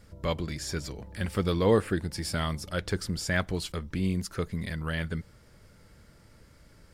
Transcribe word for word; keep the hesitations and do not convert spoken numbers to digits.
bubbly sizzle. And for the lower frequency sounds, I took some samples of beans cooking and ran them